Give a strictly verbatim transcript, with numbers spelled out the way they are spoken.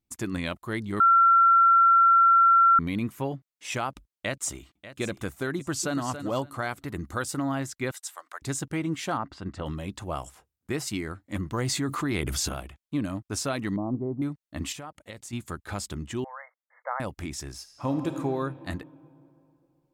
Instantly upgrade your meaningful? Shop Etsy. Etsy. Get up to thirty percent off well-crafted and personalized gifts from participating shops until May twelfth. This year, embrace your creative side. You know, the side your mom gave you. And shop Etsy for custom jewelry, style pieces, home decor, and